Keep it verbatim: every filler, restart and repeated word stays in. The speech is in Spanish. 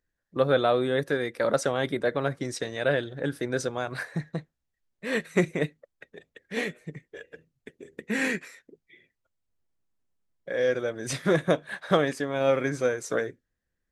Los del audio este de que ahora se van a quitar con las quinceañeras el, el fin de semana. Verdad, a mí sí me, da- a mí sí me ha dado risa eso ahí.